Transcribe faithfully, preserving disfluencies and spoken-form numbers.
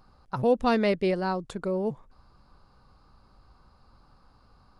I hope I may be allowed to go.